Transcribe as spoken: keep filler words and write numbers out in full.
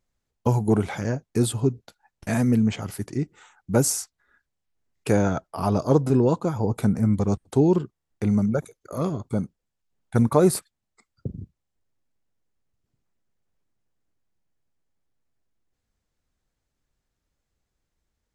اهجر الحياة، ازهد، اعمل مش عارفة ايه. بس ك على ارض الواقع هو كان امبراطور المملكة. اه كان كان قيصر.